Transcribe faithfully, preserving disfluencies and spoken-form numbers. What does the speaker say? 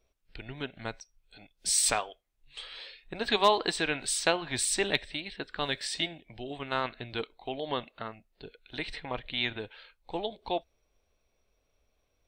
benoemen met een cel. In dit geval is er een cel geselecteerd. Dat kan ik zien bovenaan in de kolommen aan de licht gemarkeerde kolomkop.